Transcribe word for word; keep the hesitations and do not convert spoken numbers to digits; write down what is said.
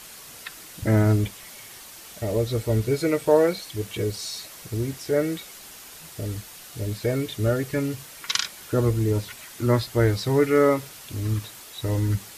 And I also found this in a forest, which is wheat sand from Vincent, American, probably was lost by a soldier, and some